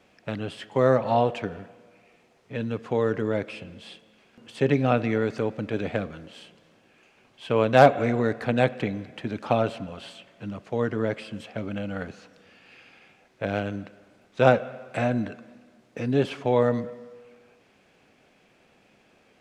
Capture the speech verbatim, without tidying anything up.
and a square altar in the four directions, sitting on the earth open to the heavens. So in that way, we're connecting to the cosmos in the four directions, heaven and earth. And that, and in this form,